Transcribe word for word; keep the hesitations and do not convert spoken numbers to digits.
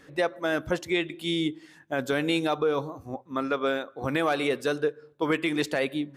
First grade की joining अब मतलब होने वाली है जल्द, तो वेटिंग लिस्ट आएगी।